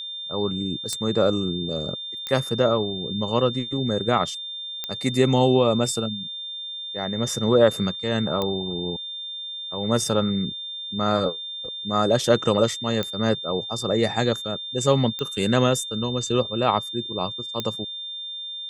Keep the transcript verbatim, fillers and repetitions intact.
او ال- اسمه ايه ده ال- الكهف ده او المغاره دي وما يرجعش. اكيد يا اما هو مثلا، يعني مثلا وقع في مكان، او او مثلا ما ما لقاش اكل وما لقاش ميه فمات، او حصل اي حاجه، فده سبب منطقي. انما اصلا ان هو مثلا يروح ولا عفريت والعفريت خطفه،